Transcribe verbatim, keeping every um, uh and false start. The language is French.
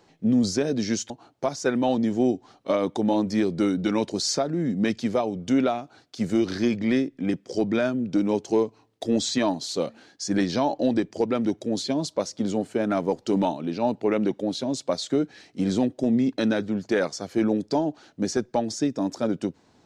nous aide justement, pas seulement au niveau, euh, comment dire, de, de notre salut, mais qui va au-delà, qui veut régler les problèmes de notre conscience. Si les gens ont des problèmes de conscience parce qu'ils ont fait un avortement, les gens ont des problèmes de conscience parce qu'ils ont commis un adultère. Ça fait longtemps, mais cette pensée est en train de te